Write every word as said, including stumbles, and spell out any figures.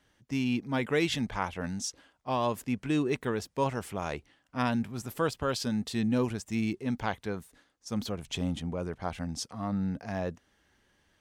the migration patterns of the blue Icarus butterfly and was the first person to notice the impact of some sort of change in weather patterns on uh,